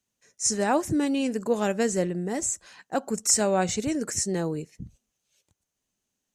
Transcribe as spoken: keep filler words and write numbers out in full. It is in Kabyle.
sebɛa u tmanyin deg uɣerbaz alemmas akked tesεa u εcrin deg tesnawit.